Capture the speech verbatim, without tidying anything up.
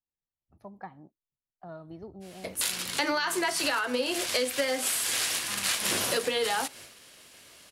phong cảnh. Ờ, ví dụ như em, em And the last thing that she got me is this. Open it up.